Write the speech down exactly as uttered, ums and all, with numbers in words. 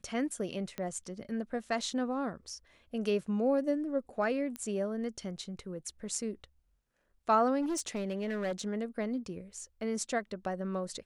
intensely interested in the profession of arms, and gave more than the required zeal and attention to its pursuit. Following his training in a regiment of grenadiers, and instructed by the most